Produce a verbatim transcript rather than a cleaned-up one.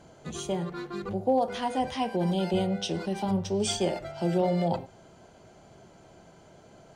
线，不过他在泰国那边只会放猪血和肉末。